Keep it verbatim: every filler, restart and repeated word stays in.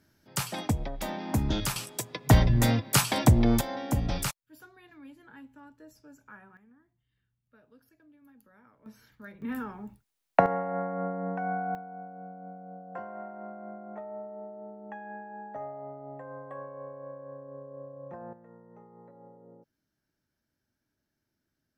For some random reason, I thought this was eyeliner, but it looks like I'm doing my brows right now.